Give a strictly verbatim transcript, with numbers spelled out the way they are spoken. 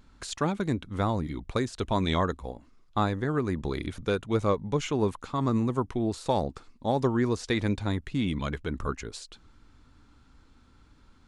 Extravagant value placed upon the article. I verily believe that with a bushel of common Liverpool salt, all the real estate in Taipei might have been purchased.